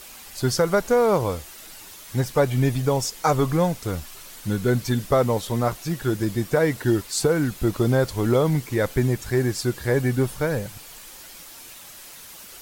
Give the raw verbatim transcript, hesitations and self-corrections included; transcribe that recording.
Ce Salvatore, n'est-ce pas d'une évidence aveuglante? Ne donne-t-il pas dans son article des détails que seul peut connaître l'homme qui a pénétré les secrets des deux frères?